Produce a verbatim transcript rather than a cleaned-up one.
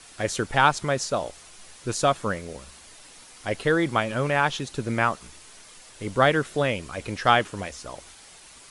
I surpassed myself, the suffering one. I carried mine own ashes to the mountain. A brighter flame I contrived for myself.